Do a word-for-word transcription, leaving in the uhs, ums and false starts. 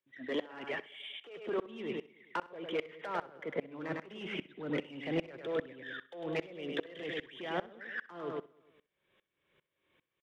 del área, que prohíbe a cualquier Estado que tenga una crisis o emergencia migratoria o un elemento de refugiados adoptar